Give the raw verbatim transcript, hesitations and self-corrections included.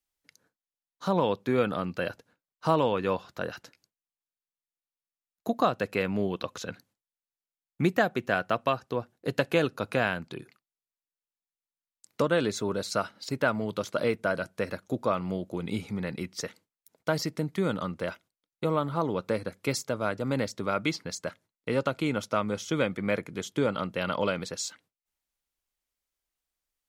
Haloo työnantajat, haloo johtajat. Kuka tekee muutoksen? Mitä pitää tapahtua, että kelkka kääntyy? Todellisuudessa sitä muutosta ei taida tehdä kukaan muu kuin ihminen itse, tai sitten työnantaja, jolla on halua tehdä kestävää ja menestyvää bisnestä ja jota kiinnostaa myös syvempi merkitys työnantajana olemisessa.